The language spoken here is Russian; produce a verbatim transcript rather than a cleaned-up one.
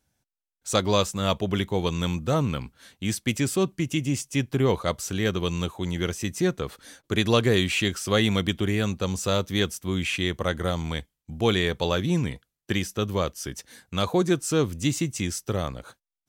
Согласно опубликованным данным, из пятисот пятидесяти трёх обследованных университетов, предлагающих своим абитуриентам соответствующие программы, более половины, триста двадцать, находятся в десяти странах.